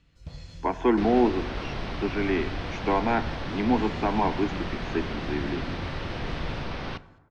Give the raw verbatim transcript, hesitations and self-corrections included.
Посоль Моузес сожалеет, что она не может сама выступить с этим заявлением.